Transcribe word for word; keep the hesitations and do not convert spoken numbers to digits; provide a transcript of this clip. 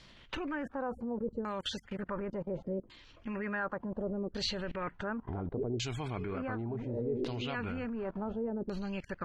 Trudno jest teraz mówić o wszystkich wypowiedziach, jeśli mówimy o takim trudnym okresie wyborczym. Ale to pani szefowa była, ja, pani musi zjeść tą żabę. Ja wiem jedno, że ja na pewno nie chcę